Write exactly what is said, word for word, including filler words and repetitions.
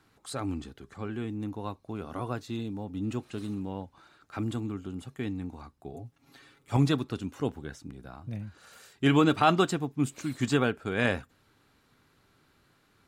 국사 문제도 걸려 있는 것 같고 여러 가지 뭐 민족적인 뭐 감정들도 좀 섞여 있는 것 같고 경제부터 좀 풀어보겠습니다. 네. 일본의 반도체 부품 수출 규제 발표에